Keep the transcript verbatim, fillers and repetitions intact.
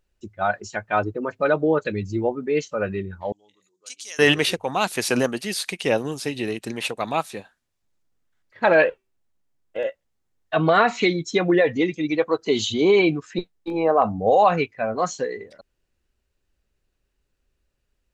esse cara, esse Akaza tem uma história boa também, desenvolve bem a história dele ao longo do O que que anime era? Ele todo mexia ali. com a máfia? Você lembra disso? O que que era? Não sei direito. Ele mexeu com a máfia? Cara, é, a máfia e tinha a mulher dele que ele queria proteger, e no fim ela morre, cara. Nossa, é-